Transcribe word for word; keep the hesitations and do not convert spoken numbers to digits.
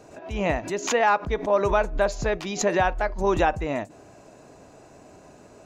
हैं, जिससे आपके फॉलोवर्स दस से बीस हजार तक हो जाते हैं।